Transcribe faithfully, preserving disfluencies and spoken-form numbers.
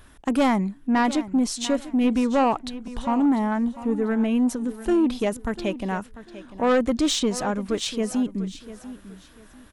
Again, magic Again, mischief magic may be wrought may be upon wrought a man upon through the remains of the food he has partaken of, or the dishes out of which he has eaten.